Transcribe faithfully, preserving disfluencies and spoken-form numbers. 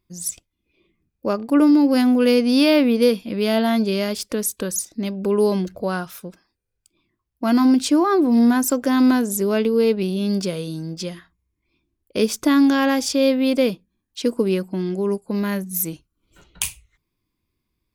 Waggulu mu bwengula eriyo ebire ebya langi eya kitositosi ne bbulu omukwafu. Wano mu kiwonvu mu maaso g'amazzi waliwo ebiyinjayinja. Ekitangaala ky'ebire kikubye kungulu ku mazzi.